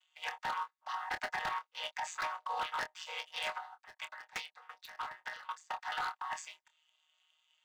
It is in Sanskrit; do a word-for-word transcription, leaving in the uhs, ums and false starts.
यथा भारतकला एकस्मिन् गोल् मध्ये एव प्रतिबन्धयितुं च आन्तर्यं सफला आसीत्।